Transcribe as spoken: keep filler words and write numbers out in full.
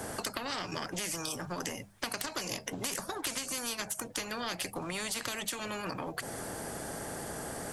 とかは、まあ、ディズニーの方で、なんか多分ね、本家ディズニーが作ってるのは結構ミュージカル調のものが多くて、